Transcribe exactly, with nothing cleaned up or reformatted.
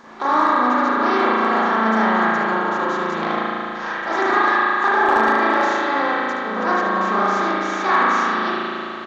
哦，我说我也有看到他们在玩这个武术世界，但是他们他们玩的那个是我不知道怎么说，是象棋。